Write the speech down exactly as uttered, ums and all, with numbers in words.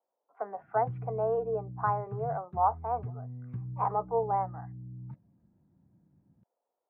from the French-Canadian pioneer of Los Angeles, Emma Boulanger.